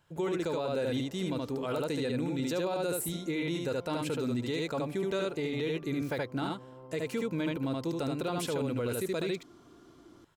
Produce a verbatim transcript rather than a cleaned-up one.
ಭೌಗೋಳಿಕವಾದ ರೀತಿ ಮತ್ತು ಅಳತೆಯನ್ನು ನಿಜವಾದ ಸಿಎಡಿ ದತ್ತಾಂಶದೊಂದಿಗೆ ಕಂಪ್ಯೂಟರ್ ಏಡೆಡ್ ಇನ್ಫೆಕ್ಟ್ನ ಎಕ್ವಿಪ್ಮೆಂಟ್ ಮತ್ತು ತಂತ್ರಾಂಶವನ್ನು ಬಳಸಿ ಪರೀಕ್ಷೆ